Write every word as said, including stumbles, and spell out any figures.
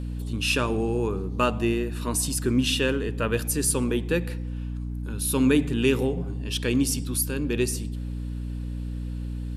Tinxao, Bade, Francisque Michel eta bertze zonbeitek, zonbeit lero eskaini zituzten berezik.